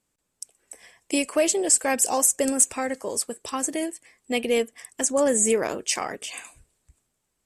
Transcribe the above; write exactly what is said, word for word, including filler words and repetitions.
The equation describes all spinless particles with positive, negative, as well as zero charge.